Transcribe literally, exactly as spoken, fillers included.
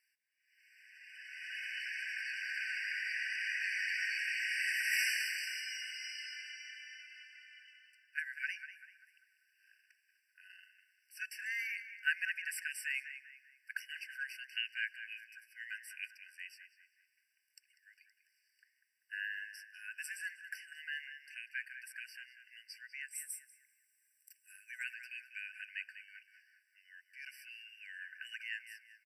So today, I'm going to be discussing the controversial topic of performance optimization in Ruby. And uh, this isn't a common topic of discussion amongst Rubyists. Uh, we rather talk about how to make code more beautiful or elegant